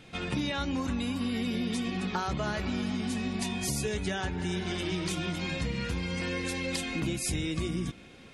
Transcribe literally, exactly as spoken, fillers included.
yang murni, abadi, sejati. Di sini